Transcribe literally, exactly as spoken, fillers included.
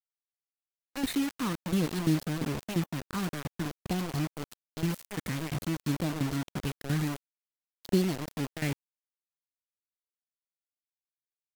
二十一号，曾有一名从鲁贝海澳的上天男子因受感染进行电动刀特别隔离，其两子在